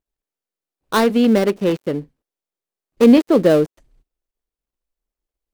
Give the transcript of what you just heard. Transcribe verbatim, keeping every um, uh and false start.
I V medication. Initial dose